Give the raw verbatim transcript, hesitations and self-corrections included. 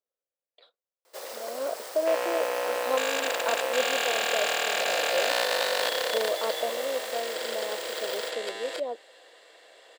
हाँ, तो वैसे हम अपने भी पॉडकास्ट में बनाते हैं, तो आप पहले एक बार मैं आपको सजेस्ट करूँगी कि आप